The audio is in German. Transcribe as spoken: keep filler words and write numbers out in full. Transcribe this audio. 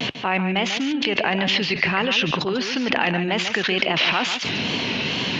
Beim Messen wird eine physikalische Größe mit einem Messgerät erfasst,